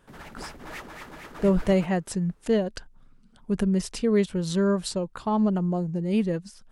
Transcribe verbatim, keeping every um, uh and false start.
though they had seen fit, with the mysterious reserve so common among the natives,